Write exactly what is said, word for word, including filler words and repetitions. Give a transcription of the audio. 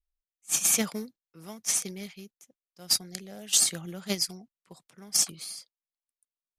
Cicéron vante ses mérites dans son éloge sur l'oraison pour Plancius.